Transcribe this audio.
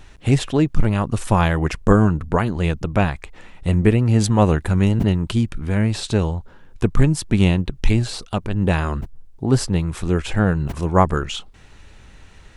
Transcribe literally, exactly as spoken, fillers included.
hastily putting out the fire which burned brightly at the back, and bidding his mother come in and keep very still, the prince began to pace up and down, listening for the return of the robbers.